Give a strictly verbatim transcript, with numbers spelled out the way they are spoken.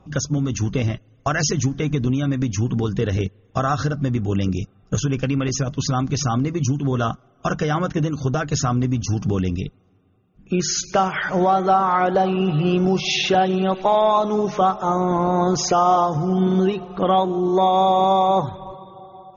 कस्मों में झूठे हैं और ऐसे झूठे कि दुनिया में भी झूठ बोलते रहे और आखिरत में भी बोलेंगे। रसूल करीम अलैहिस्सलाम के सामने भी झूठ बोला और क़यामत के दिन खुदा के सामने भी झूठ बोलेंगे। इस्तहवज़ अलैहिमुश शैतानु फअंसाहुम ज़िक्रल्लाह